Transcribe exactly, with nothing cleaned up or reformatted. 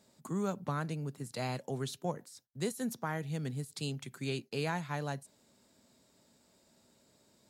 grew up bonding with his dad over sports. This inspired him and his team to create A I highlights